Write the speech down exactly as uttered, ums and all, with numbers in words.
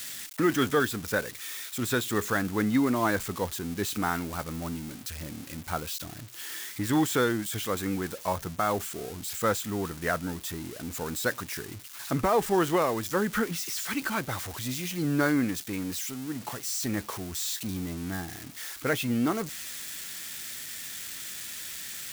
Lord George is very sympathetic. Sort of says to a friend, when you and I are forgotten, this man will have a monument to him in Palestine. He's also socialising with Arthur Balfour, who's the First Lord of the Admiralty and Foreign Secretary. And Balfour as well is very... Pro- he's, he's a funny guy, Balfour, because he's usually known as being this really quite cynical, scheming man. But actually none of...